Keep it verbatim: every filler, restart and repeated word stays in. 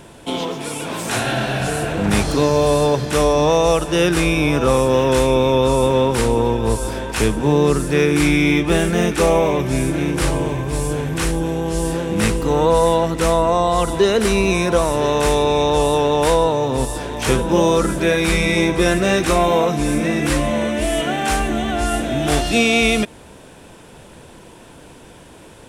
نگاه دار دلی را که برده ای به نگاهی، نگاه دار دلی را که برده ای به نگاهی. مقیم